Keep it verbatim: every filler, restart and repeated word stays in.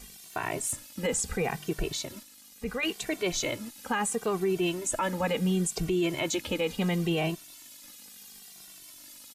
this preoccupation. The great tradition, classical readings on what it means to be an educated human being,